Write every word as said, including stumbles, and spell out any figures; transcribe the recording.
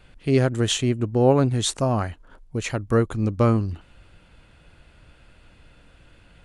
He had received a ball in his thigh, which had broken the bone.